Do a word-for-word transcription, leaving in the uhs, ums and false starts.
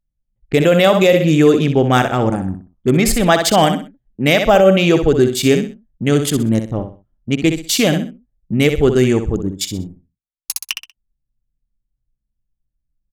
kendo ne oger gi yo imbo mar aorano. Jo-Misri machon ne paro ni yo podho chieng' ne ochung' ne tho, nikech chieng' ne podho yo podho chieng'.